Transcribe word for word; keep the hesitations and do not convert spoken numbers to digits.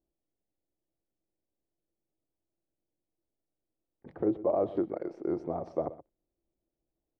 Chris Bosh is nice. It's not stopping.